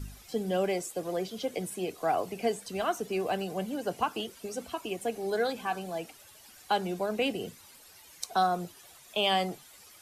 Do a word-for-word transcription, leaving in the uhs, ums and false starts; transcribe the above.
to notice the relationship and see it grow. Because to be honest with you, I mean, when he was a puppy, he was a puppy. It's like literally having like a newborn baby. Um, and